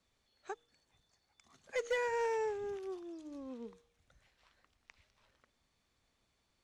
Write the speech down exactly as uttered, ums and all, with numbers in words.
Hop. Aduh.